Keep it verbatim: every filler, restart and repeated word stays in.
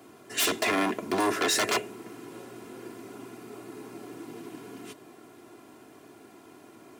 This should turn blue for a second.